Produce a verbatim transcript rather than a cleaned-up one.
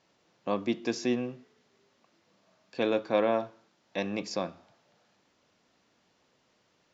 Robitussin Calacara and Nixon